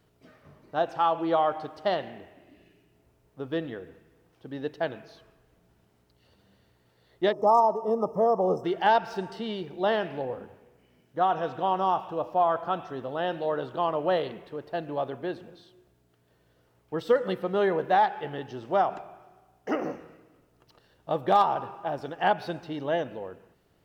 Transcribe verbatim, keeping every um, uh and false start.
That's how we are to tend the vineyard, to be the tenants. Yet God in the parable is the absentee landlord. God has gone off to a far country. The landlord has gone away to attend to other business. We're certainly familiar with that image as well, of God as an absentee landlord.